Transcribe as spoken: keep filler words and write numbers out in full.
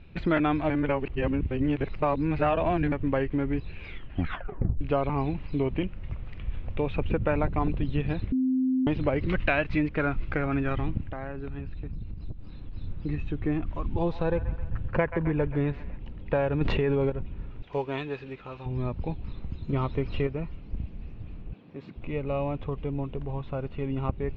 इसमें नाम अभी मेरा किया मैंने देखता मैं जा रहा हूँ, मैं अपनी बाइक में भी जा रहा हूँ दो तीन। तो सबसे पहला काम तो ये है, मैं इस बाइक में टायर चेंज करा करवाने जा रहा हूँ। टायर जो है इसके घिस चुके हैं और बहुत सारे कट भी लग गए हैं, टायर में छेद वगैरह हो गए हैं। जैसे दिखाता हूँ मैं आपको, यहाँ पे एक छेद है, इसके अलावा छोटे मोटे बहुत सारे छेद यहाँ पे